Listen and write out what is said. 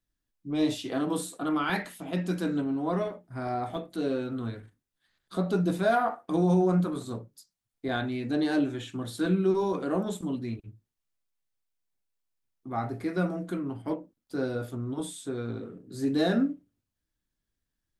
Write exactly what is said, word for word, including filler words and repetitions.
ماشي، انا بص انا معاك في حتة ان من ورا هحط نوير. خط الدفاع هو هو انت بالظبط، يعني داني الفيش، مارسيلو، راموس، مالديني. بعد كده ممكن نحط في النص زيدان،